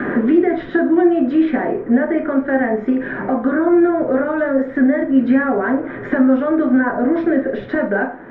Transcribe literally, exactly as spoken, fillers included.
Widać szczególnie dzisiaj na tej konferencji ogromną rolę synergii działań samorządów na różnych szczeblach